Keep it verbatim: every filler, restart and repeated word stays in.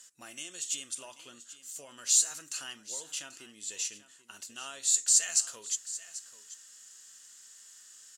My name is James Laughlin, former seven-time world champion musician and now success coach.